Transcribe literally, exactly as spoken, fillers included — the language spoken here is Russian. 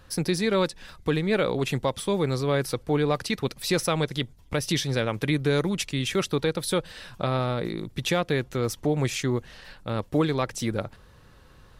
Синтезировать полимер очень попсовый, называется полилактит. Вот все самые такие простейшие, не знаю, там три дэ-ручки, еще что-то, это все э, печатает с помощью э, полилактида.